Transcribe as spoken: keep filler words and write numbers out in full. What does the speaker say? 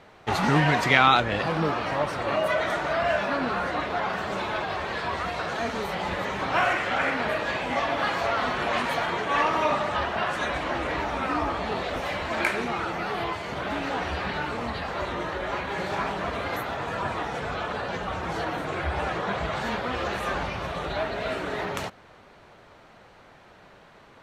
There's movement to get out of it.